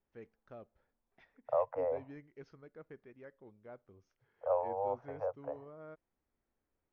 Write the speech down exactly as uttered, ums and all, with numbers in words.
Fact Cup. Ok, Y también es una cafetería con gatos. oh, Entonces tú fíjate. vas